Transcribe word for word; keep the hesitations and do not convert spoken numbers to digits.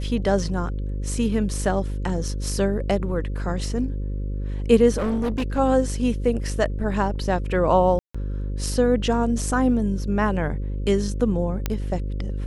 he does not see himself as Sir Edward Carson, it is only because he thinks that perhaps after all, Sir John Simon's manner is the more effective.